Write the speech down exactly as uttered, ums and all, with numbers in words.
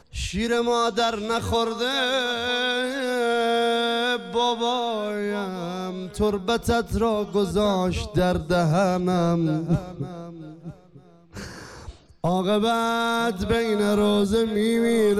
شیر مادر نخورده بابایم، تربتت را گذاشت در دهنم. عاقبت بین روزه میمیره